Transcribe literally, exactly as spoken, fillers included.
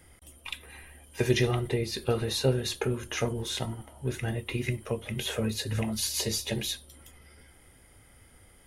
The Vigilante's early service proved troublesome, with many teething problems for its advanced systems.